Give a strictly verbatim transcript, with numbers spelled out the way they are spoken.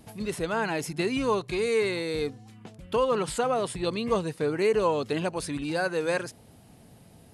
Fin de semana, y si te digo que todos los sábados y domingos de febrero tenés la posibilidad de ver